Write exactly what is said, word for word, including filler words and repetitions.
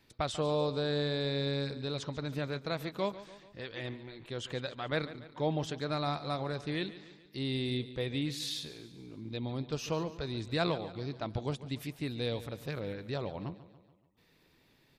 Paso de, de las competencias de tráfico, eh, eh, que os queda, a ver cómo se queda la, la Guardia Civil, y pedís, de momento solo pedís diálogo, es decir, tampoco es difícil de ofrecer eh, diálogo, ¿no?